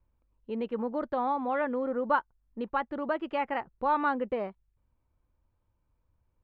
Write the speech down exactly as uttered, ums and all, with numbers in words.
இன்னைக்கு முகூர்த்தம் முழம் நூறு ரூபா. நீ பத்து ரூபாய்க்கு கேக்குற, போமாங்கிட்டு.